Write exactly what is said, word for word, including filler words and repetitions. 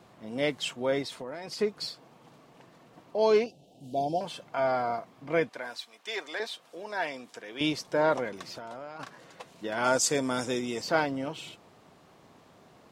en X-Ways Forensics. Hoy vamos a retransmitirles una entrevista realizada ya hace más de diez años